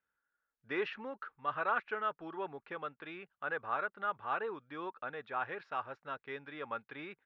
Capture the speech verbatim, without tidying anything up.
દેશમુખ મહારાષ્ટ્રના પૂર્વ મુખ્યમંત્રી અને ભારતના ભારે ઉદ્યોગ અને જાહેર સાહસના કેન્દ્રીય મંત્રી